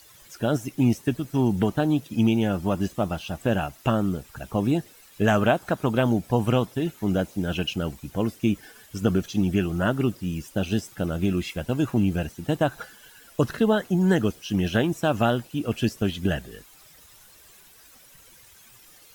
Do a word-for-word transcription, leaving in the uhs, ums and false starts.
Skaz Instytutu Botaniki imienia Władysława Schaffera Pan w Krakowie, laureatka programu Powroty Fundacji na Rzecz Nauki Polskiej, zdobywczyni wielu nagród i stażystka na wielu światowych uniwersytetach, odkryła innego sprzymierzeńca walki o czystość gleby.